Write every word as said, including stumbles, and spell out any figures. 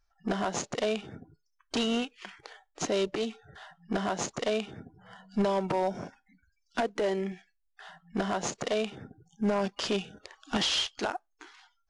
Namaste. Di Tsebi. Namaste. Nambo. Aden. Namaste. Naki. Ashla.